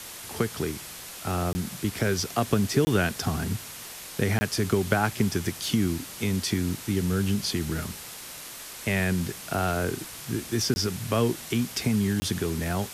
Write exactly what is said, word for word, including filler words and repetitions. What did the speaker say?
quickly um, because up until that time, they had to go back into the queue into the emergency room. And uh, th- this is about eight, ten years ago now.